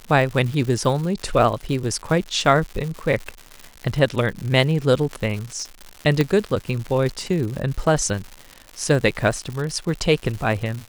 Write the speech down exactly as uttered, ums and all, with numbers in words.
Why, when he was only twelve he was quite sharp and quick, and had learnt many little things, and a good-looking boy too, and pleasant, so that customers were taken by him.